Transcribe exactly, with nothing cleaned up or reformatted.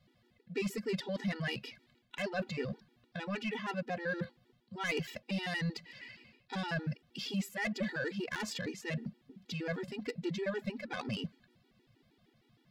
basically told him, like, I loved you and I wanted you to have a better life. And um, he said to her, he asked her, he said, do you ever think, did you ever think about me?